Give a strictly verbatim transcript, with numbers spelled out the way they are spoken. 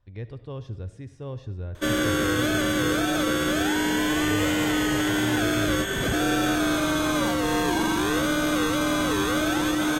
גט אותו, שזה הסיסו, שזה הסיסו.